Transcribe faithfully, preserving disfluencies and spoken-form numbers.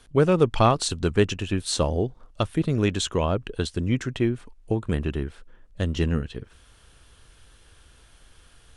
Whether the parts of the vegetative soul are fittingly described as the nutritive, augmentative, and generative.